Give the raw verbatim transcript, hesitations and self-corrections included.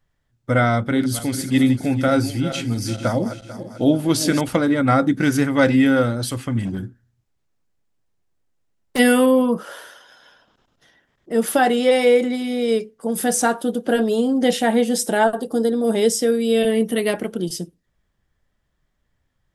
para para eles conseguirem contar as vítimas e tal? Ou você não falaria nada e preservaria a sua família? Eu, eu faria ele confessar tudo pra mim, deixar registrado e quando ele morresse eu ia entregar pra polícia.